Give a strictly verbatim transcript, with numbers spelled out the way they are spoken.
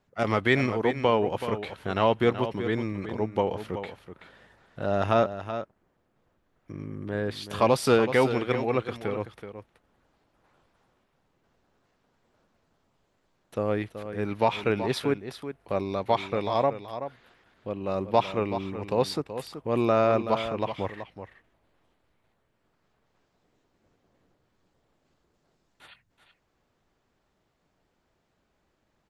ما بين اوروبا وافريقيا، يعني هو بيربط ما بين اوروبا وافريقيا. آه ها مش خلاص جاوب من غير ما اقول لك اختيارات. طيب، البحر الاسود ولا بحر العرب ولا البحر المتوسط ولا البحر الاحمر؟